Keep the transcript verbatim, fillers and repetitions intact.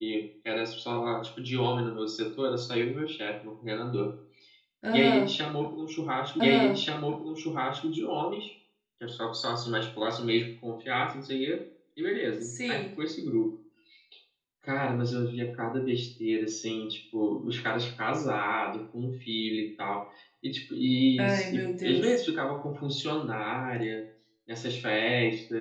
e era só, tipo, de homem no meu setor, era só eu e meu chefe, meu coordenador. E aí ele Aham. chamou para um churrasco, e aí ele Aham. chamou para um churrasco de homens, que é só o sócio mais próximo mesmo, confiança, não sei o quê, e beleza. Aí Sim. ficou esse grupo. Cara, mas eu via cada besteira, assim, tipo, os caras casados, com filho e tal. E, tipo, e, Ai, e meu às vezes Deus. ficava com funcionária nessas festas.